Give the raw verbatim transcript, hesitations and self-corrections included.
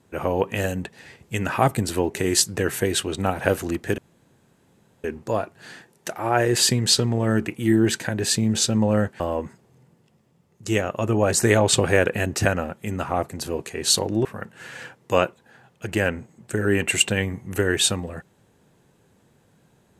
Idaho, and in the Hopkinsville case, their face was not heavily pitted, but the eyes seem similar, the ears kind of seem similar. Um, yeah, otherwise they also had antenna in the Hopkinsville case, so a little different. But again, very interesting, very similar.